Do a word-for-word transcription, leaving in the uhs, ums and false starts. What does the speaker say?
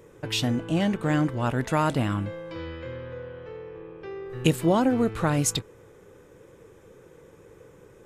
and groundwater drawdown. If water were priced